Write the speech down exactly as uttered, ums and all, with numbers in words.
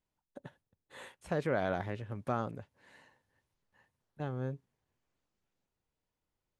猜出来了，还是很棒的。那我们